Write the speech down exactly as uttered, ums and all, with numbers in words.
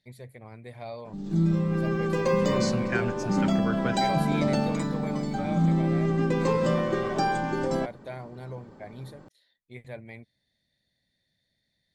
que nos han dejado some cabinets and stuff to work with. Pero sí, en este momento bueno, iba a preparar una longaniza y realmente